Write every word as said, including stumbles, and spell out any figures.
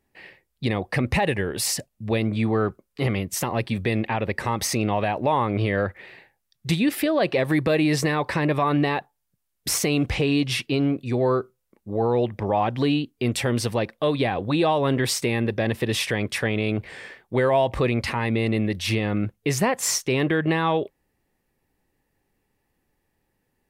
you know, competitors when you were, I mean, it's not like you've been out of the comp scene all that long here. Do you feel like everybody is now kind of on that same page in your world broadly in terms of like, oh yeah, we all understand the benefit of strength training. We're all putting time in in the gym. Is that standard now?